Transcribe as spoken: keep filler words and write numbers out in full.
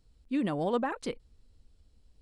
You know all about it.